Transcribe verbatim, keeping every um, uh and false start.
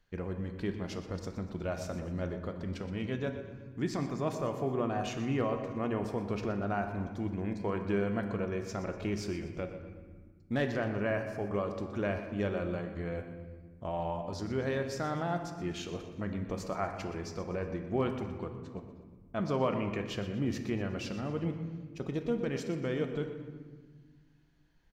hogy még két másodpercet nem tud rászállni, hogy mellé kattintson még egyet. Viszont az asztalfoglalás miatt nagyon fontos lenne látnunk, tudnunk, hogy mekkora létszámra készüljünk. Tehát negyvenre foglaltuk le jelenleg az ülőhelyek számát, és ott megint azt a hátsó részt, ahol eddig voltunk, ott, ott nem zavar minket semmi, mi is kényelmesen el vagyunk, csak hogyha többen és többen jöttök,